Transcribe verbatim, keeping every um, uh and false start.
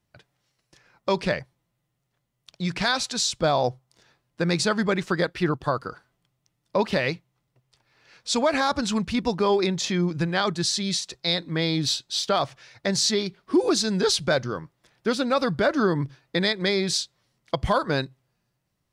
Okay. You cast a spell that makes everybody forget Peter Parker. Okay. So what happens when people go into the now deceased Aunt May's stuff and see, who was in this bedroom? There's another bedroom in Aunt May's apartment